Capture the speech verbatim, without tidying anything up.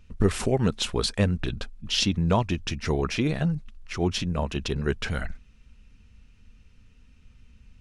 performance was ended, she nodded to Georgie, and Georgie nodded in return.